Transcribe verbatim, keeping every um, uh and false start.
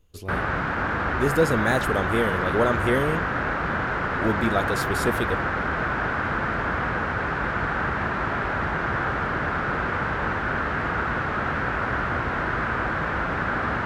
was like, this doesn't match what I'm hearing. Like, what I'm hearing would be like a specific.